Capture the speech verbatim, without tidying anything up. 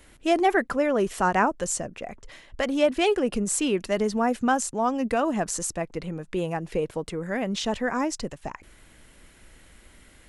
He had never clearly thought out the subject, but he had vaguely conceived that his wife must long ago have suspected him of being unfaithful to her and shut her eyes to the fact.